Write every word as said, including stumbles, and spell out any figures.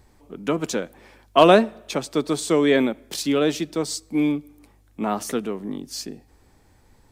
Dobře, ale často to jsou jen příležitostní následovníci.